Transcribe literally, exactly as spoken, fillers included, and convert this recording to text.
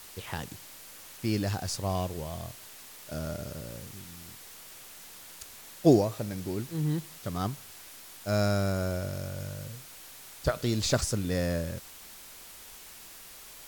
لحالي، في لها أسرار و قوة خلنا نقول. تمام. أه تعطي الشخص اللي